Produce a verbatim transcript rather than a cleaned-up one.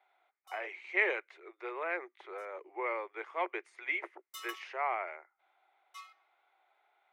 I heard the land uh, where the hobbits live, the Shire.